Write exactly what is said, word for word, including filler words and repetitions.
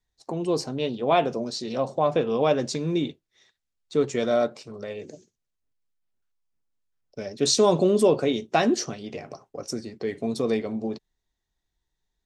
工作层面以外的东西，要花费额外的精力，就觉得挺累的。对，就希望工作可以单纯一点吧，我自己对工作的一个目的。